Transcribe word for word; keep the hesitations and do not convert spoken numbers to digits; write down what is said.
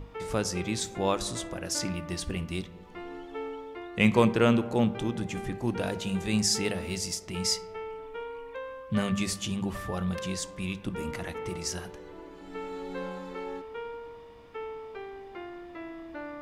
e fazer esforços para se lhe desprender, encontrando contudo dificuldade em vencer a resistência. Não distingo forma de espírito bem caracterizada.